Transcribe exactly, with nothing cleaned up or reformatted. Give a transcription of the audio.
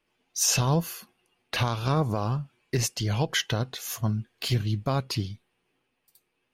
South Tarawa ist die Hauptstadt von Kiribati.